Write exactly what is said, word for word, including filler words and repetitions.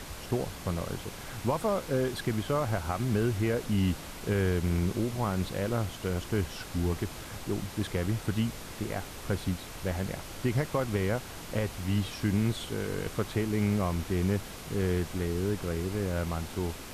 Stor fornøjelse. Hvorfor øh, skal vi så have ham med her i øh, operaens allerstørste skurke? Jo, det skal vi, fordi det er præcis, hvad han er. Det kan godt være, at vi synes, øh, fortællingen om denne øh, glade greve af Manto